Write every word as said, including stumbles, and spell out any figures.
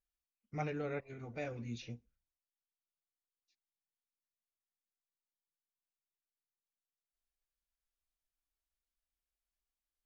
Ma nell'orario europeo dici?